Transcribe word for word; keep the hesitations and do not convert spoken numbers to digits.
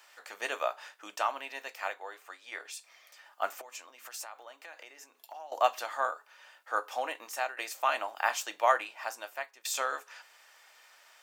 Kvitova, who dominated the category for years. Unfortunately for Sabalenka, it isn't all up to her. Her opponent in Saturday's final, Ashley Barty, has an effective serve,